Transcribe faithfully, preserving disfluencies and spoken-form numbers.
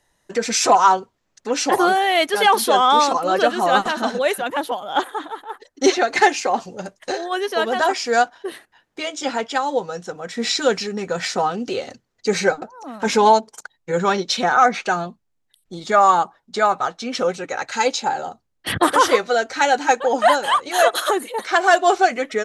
就是爽，读爽，对，就是要爽，读爽了就好了。我也喜欢看爽了，你喜欢看爽了，我就喜欢看。我们当时编辑还教我们怎么去设置那个爽点，就是他说，比如说你前二十章，你就要你就要把金手指给它开起来了。但是也不能开得太过分了，因为开太过分你就觉